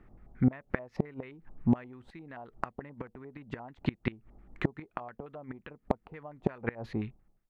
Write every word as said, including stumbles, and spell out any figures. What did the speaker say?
ਮੈਂ ਪੈਸੇ ਲਈ ਮਾਯੂਸੀ ਨਾਲ ਆਪਣੇ ਬਟੂਏ ਦੀ ਜਾਂਚ ਕੀਤੀ ਕਿਉਂਕਿ ਆਟੋ ਦਾ ਮੀਟਰ ਪੱਖੇ ਵਾਂਗ ਚੱਲ ਰਿਹਾ ਸੀ।